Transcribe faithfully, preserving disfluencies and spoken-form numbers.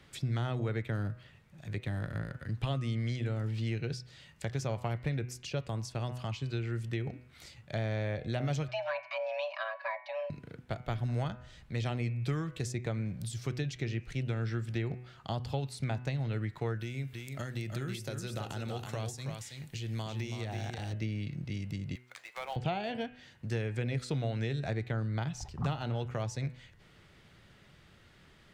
confinement ou avec un avec un, un, une pandémie, là, un virus. Fait que là, ça va faire plein de petites shots en différentes franchises de jeux vidéo. Euh, la majorité vont être animés en cartoon par, par mois, mais j'en ai deux que c'est comme du footage que j'ai pris d'un jeu vidéo. Entre autres, ce matin, on a recordé un des un deux, c'est-à-dire dans Animal, Animal Crossing. Crossing. J'ai demandé, demandé à, à des, des, des, des, des volontaires de venir sur mon île avec un masque dans Animal Crossing